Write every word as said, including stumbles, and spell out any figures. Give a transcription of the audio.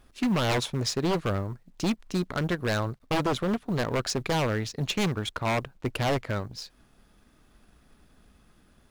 A few miles from the city of Rome, deep, deep underground, are those wonderful networks of galleries and chambers called the catacombs.